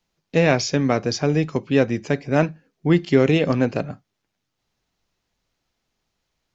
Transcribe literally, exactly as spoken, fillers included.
Ea zenbat esaldi kopia ditzakedan wiki orri honetara.